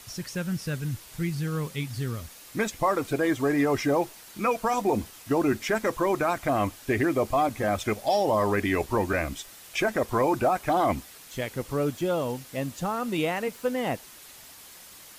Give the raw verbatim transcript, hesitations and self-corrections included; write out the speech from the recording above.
six seven seven, three zero eight zero. Missed part of today's radio show? No problem. Go to check a pro dot com to hear the podcast of all our radio programs. check a pro dot com. Check a Pro Joe and Tom the Addict Finette.